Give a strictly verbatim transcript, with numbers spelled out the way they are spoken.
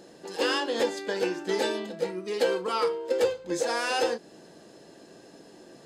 Outer space, then you get a rock beside